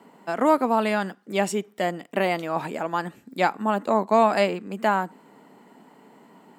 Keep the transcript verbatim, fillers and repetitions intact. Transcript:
ruokavalion ja sitten treeniohjelman. Ja mä olin, että ok, ei mitään